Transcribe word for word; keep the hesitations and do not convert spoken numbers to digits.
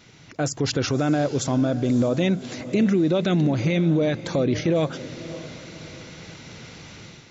از کشته شدن اسامه بن لادن، این رویداد مهم و تاریخی را